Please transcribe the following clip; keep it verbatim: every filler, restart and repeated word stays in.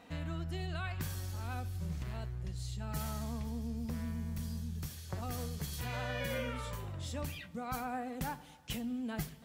little delight. I forgot the sound of stars so bright I cannot